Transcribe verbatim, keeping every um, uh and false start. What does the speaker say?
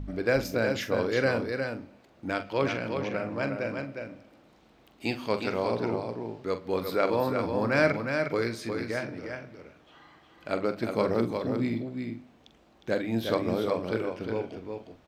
به دستن، شاعرن، نقاشن، هنرمندن. این خاطرها رو با زبان هنر بایستی نگه دارن. البته کارهای خوبی در این سالهای آخر اتفاق